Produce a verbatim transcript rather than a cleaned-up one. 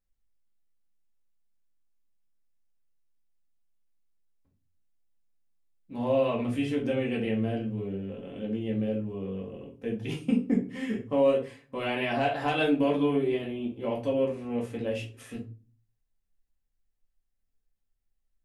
ما هو ما فيش قدامي غير يامال ولامين يامال وبدري. هو هو يعني ها- هالاند برضو يعني يعتبر في العش... في